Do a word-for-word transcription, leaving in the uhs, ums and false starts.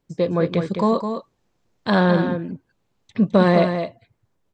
a bit more difficult. Um, but